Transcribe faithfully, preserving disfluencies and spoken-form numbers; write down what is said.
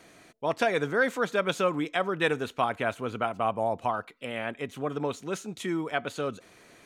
Well, I'll tell you, the very first episode we ever did of this podcast was about Balboa Park, and it's one of the most listened to episodes